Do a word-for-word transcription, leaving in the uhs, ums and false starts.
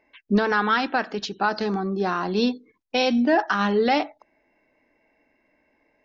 Non ha mai partecipato ai mondiali ed alle